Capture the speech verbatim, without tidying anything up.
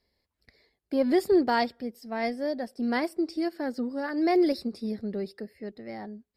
Wir wissen beispielsweise, dass die meisten Tierversuche an männlichen Tieren durchgeführt werden.